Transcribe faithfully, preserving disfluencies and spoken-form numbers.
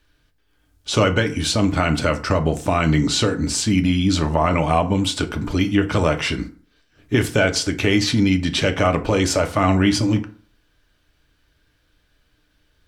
So I bet you sometimes have trouble finding certain C Ds or vinyl albums to complete your collection. If that's the case, you need to check out a place I found recently.